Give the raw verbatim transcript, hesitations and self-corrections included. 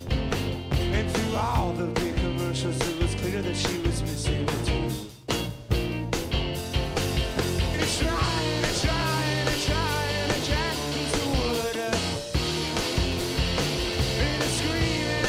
And through all the big commercials, it was clear that she was missing a tooth. It's trying, it's trying, it's trying to jack into wood. And it's screaming